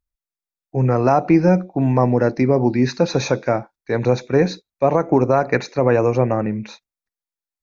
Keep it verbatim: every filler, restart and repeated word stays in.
Una làpida commemorativa budista s'aixecà, temps després, per recordar aquests treballadors anònims.